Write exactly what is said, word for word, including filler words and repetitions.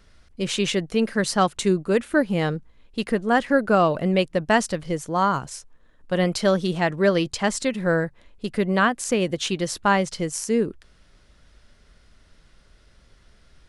If she should think herself too good for him, he could let her go and make the best of his loss. But until he had really tested her, he could not say that she despised his suit.